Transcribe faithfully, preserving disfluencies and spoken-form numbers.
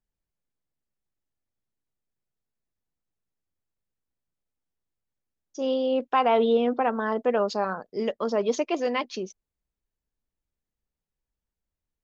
Sí, para bien, para mal, pero o sea, lo- o sea, yo sé que suena chis.